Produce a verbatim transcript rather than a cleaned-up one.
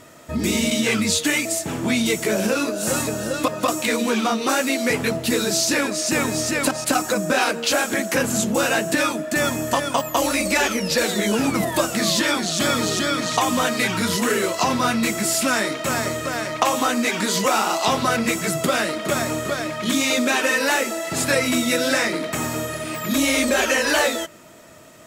Me in these streets, we in cahoots. Fucking with my money, make them killers shoot. Talk about trapping, cause it's what I do. Only God can judge me, who the fuck is you? All my niggas real, all my niggas slang. All my niggas ride, all my niggas bang. You ain't mad at life, stay in your lane. You ain't mad at life.